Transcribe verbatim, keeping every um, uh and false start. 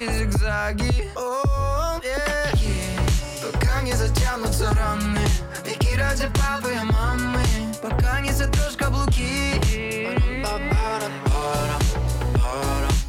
зигзаги. Oh, yeah. Yeah. Пока не затянутся раны, беги ради папы и мамы. Пока не сотрешь каблуки.